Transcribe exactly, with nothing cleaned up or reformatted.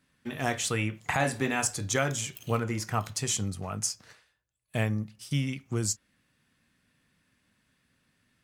actually has been asked to judge one of these competitions once. And he was